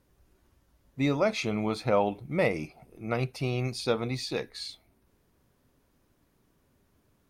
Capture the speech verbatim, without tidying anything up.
The election was held May nineteen seventy-six.